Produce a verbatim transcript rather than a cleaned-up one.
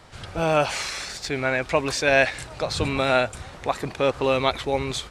Uh, too many. I'd probably say got some uh, black and purple Air Max ones.